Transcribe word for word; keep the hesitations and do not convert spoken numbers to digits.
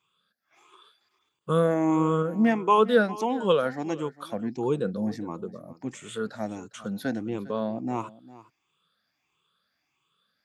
呃，面包店综合来说，那就考虑多一点东西嘛，对吧？不只是它的纯粹的面包，那